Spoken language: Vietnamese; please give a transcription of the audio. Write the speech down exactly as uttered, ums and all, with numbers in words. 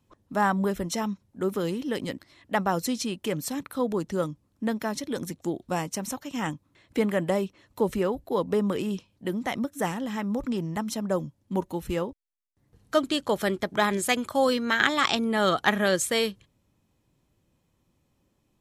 và mười phần trăm đối với lợi nhuận, đảm bảo duy trì kiểm soát khâu bồi thường, nâng cao chất lượng dịch vụ và chăm sóc khách hàng. Phiên gần đây, cổ phiếu của bê em i đứng tại mức giá là hai mươi mốt nghìn năm trăm đồng một cổ phiếu. Công ty cổ phần tập đoàn Danh Khôi mã là en rờ xê